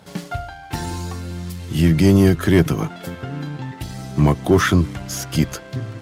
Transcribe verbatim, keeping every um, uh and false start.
Евгения Кретова. Макошин скит.